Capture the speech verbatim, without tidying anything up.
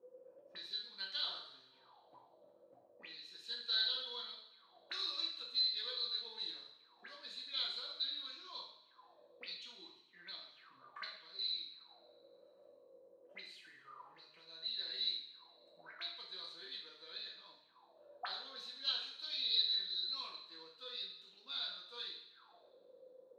Una cava, eh, sesenta de largo, bueno. Todo esto tiene que ver donde vos vivas. Gómez y Plaza, ¿dónde vivo yo? En Chubut. No, capa ahí. Una tanadira ahí. Una capa te vas a vivir, pero todavía no. A Gómez y Plaza, yo estoy en el norte, o estoy en Tucumán, o estoy...